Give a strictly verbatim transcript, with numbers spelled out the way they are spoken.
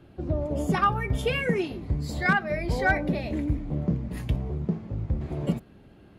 Sour cherry. Strawberry shortcake.